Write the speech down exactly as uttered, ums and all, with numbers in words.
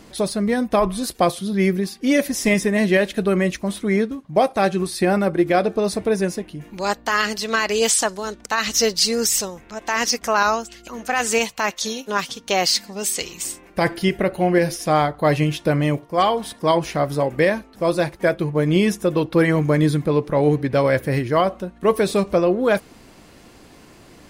socioambiental dos espaços livres e eficiência energética do ambiente construído. Boa tarde, Luciana. Obrigada pela sua presença aqui. Boa tarde, Marissa. Boa tarde, Adilson. Boa tarde, Klaus. É um prazer estar aqui no ArchiCast com vocês. Está aqui para conversar com a gente também o Klaus, Klaus Chaves Alberto. Klaus é arquiteto urbanista, doutor em urbanismo pelo ProUrb da U F R J, professor pela U F